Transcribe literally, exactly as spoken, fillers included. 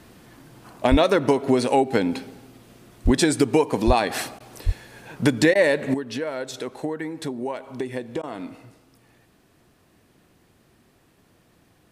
Another book was opened, which is the book of life. The dead were judged according to what they had done.